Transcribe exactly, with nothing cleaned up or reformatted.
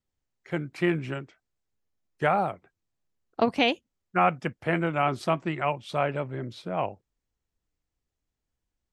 contingent God. Okay. Not dependent on something outside of himself.